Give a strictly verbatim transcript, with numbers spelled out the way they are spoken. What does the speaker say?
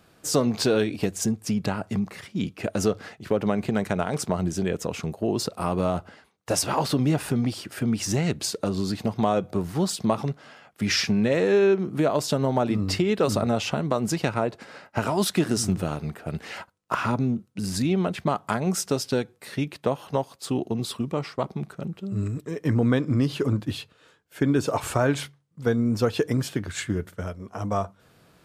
Und äh, jetzt sind sie da im Krieg. Also ich wollte meinen Kindern keine Angst machen, die sind ja jetzt auch schon groß, aber das war auch so mehr für mich, für mich selbst. Also sich nochmal bewusst machen, wie schnell wir aus der Normalität, mhm. aus einer scheinbaren Sicherheit herausgerissen mhm. werden können. Haben Sie manchmal Angst, dass der Krieg doch noch zu uns rüberschwappen könnte? Im Moment nicht und ich finde es auch falsch, wenn solche Ängste geschürt werden. Aber